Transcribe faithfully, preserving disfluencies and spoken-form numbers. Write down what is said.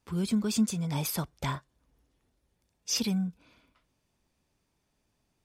보여준 것인지는 알 수 없다. 실은